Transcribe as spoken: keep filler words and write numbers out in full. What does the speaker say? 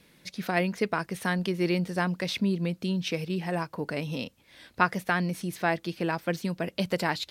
की फायरिंग से पाकिस्तान के ज़ेर इंतज़ाम कश्मीर में तीन शहरी हलाक हो गए हैं। पाकिस्तान ने सीज़ फायर की खिलाफ वर्जियों पर एहतजाज